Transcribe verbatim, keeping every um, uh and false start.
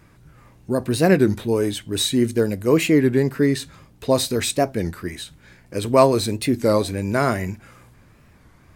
Represented employees received their negotiated increase plus their step increase, as well as in two thousand nine,